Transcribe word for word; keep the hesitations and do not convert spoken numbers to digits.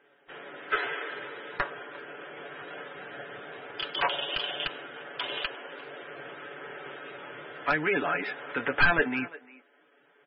I realize that the pallet needs